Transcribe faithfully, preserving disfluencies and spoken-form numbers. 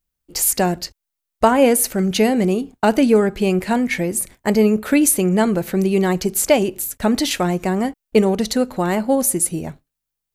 Start. Buyers from Germany, other European countries, and an increasing number from the United States come to Schweiganger in order to acquire horses here.